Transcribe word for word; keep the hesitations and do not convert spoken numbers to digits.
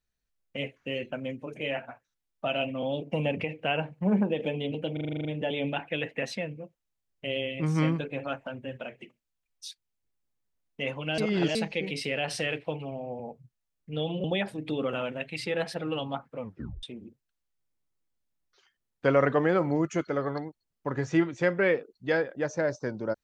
Este, también porque, ajá, para no tener que estar dependiendo también de alguien más que lo esté haciendo, eh, Ujú. siento que es bastante práctico. Es una de Sí, las cosas sí, que sí. quisiera hacer como, no muy a futuro, la verdad quisiera hacerlo lo más pronto posible. Te lo recomiendo mucho, te lo recomiendo, porque sí, siempre, ya, ya sea este, durante